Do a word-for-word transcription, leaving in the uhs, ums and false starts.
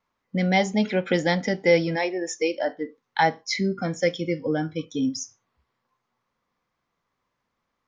Nemesnik represented the United States at, the, at two consecutive Olympic Games.